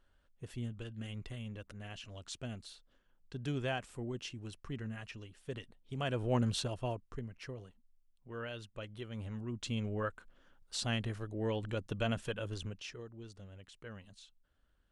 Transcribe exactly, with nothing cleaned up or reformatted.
if he had been maintained at the national expense, to do that for which he was preternaturally fitted. He might have worn himself out prematurely, whereas by giving him routine work, the scientific world got the benefit of his matured wisdom and experience.